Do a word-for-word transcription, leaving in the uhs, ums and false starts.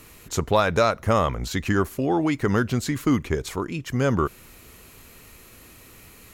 Supply dot com and secure four-week emergency food kits for each member.